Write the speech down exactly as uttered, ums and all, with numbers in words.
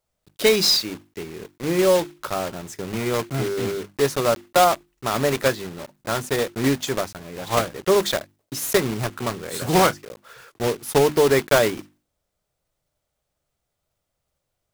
ケイシーっていうニューヨーカーなんですけど、ニューヨークで育った、まあ、アメリカ人の男性 YouTuber さんがいらっしゃって、はい、登録者せんにひゃくまんぐらいいらっしゃるんですけど、もう相当でかい